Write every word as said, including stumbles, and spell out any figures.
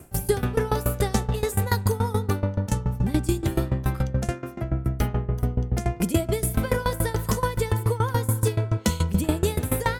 Все просто и знакомо на денек, где без спроса входят в гости, где нет